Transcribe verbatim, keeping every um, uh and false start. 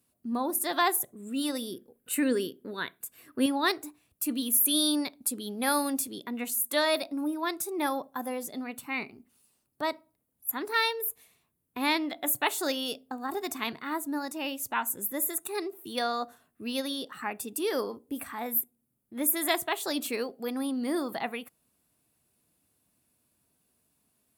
most of us really, truly want. We want to be seen, to be known, to be understood, and we want to know others in return. But sometimes, and especially a lot of the time as military spouses, this is, can feel really hard to do, because this is especially true when we move every